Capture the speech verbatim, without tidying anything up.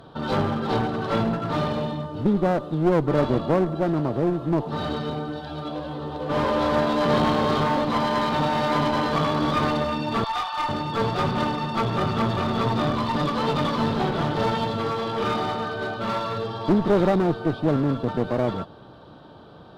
Vida y obra de Wolfgang Amadeus Mozart. Un programa especialmente preparado